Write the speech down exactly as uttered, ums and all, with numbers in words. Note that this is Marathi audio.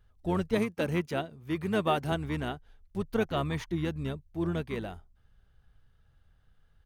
कोणत्याही तऱ्हेच्या विघ्नबाधांविना पुत्रकामेष्टियज्ञ पूर्ण केला.